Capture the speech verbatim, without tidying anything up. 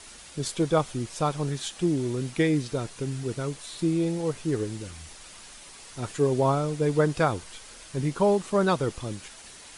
Mister Duffy sat on his stool and gazed at them without seeing or hearing them. After a while they went out, and he called for another punch.